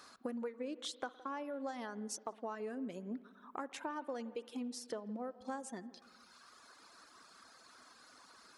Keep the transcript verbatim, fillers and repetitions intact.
When we reached the higher lands of Wyoming, our traveling became still more pleasant.